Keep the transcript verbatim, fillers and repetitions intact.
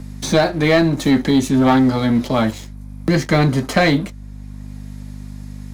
Set the end two pieces of angle in place. I'm just going to take